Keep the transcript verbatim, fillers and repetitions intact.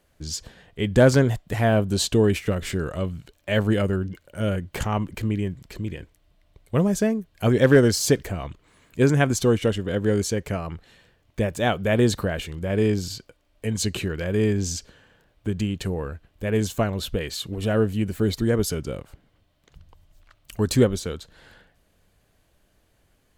It doesn't have the story structure of every other uh, com- comedian. Comedian. What am I saying? Every other sitcom. It doesn't have the story structure of every other sitcom that's out. That is Crashing. That is Insecure. That is The Detour. That is Final Space, which I reviewed the first three episodes of. Or two episodes.